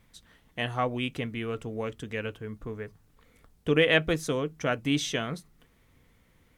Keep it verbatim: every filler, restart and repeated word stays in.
and how we can be able to work together to improve it. Today's episode, Traditions,